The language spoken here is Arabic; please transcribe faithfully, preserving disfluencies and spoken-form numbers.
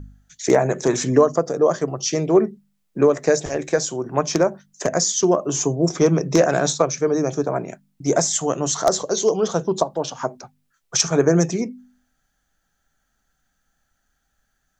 في يعني في اللي هو الفتره اللي هو اخر ماتشين دول اللي هو الكاس نهائي الكاس والماتش ده في اسوء ظروف دي. انا اصلا مش فاهم دي ألفين وثمانية دي اسوء نسخه اسوء نسخه ألفين وتسعتاشر حتى بشوفها لريال مدريد